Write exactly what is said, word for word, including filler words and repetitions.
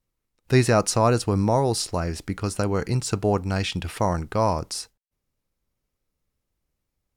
These outsiders were moral slaves because they were insubordination to foreign gods.